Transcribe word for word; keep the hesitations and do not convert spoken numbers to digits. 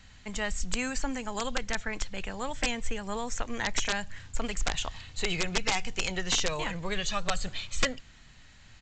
and just do something a little bit different to make it a little fancy, a little something extra, something special. So you're going to be back at the end of the show, yeah. and we're going to talk about some... some